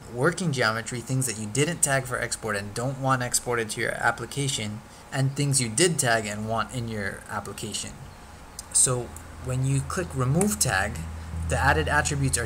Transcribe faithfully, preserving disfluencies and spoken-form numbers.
working geometry, things that you didn't tag for export and don't want exported to your application, and things you did tag and want in your application. So when you click remove tag, the added attributes are